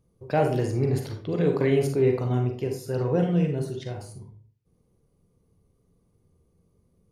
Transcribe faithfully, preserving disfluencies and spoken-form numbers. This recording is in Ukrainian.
Указ для зміни структури української економіки з сировинної на сучасну.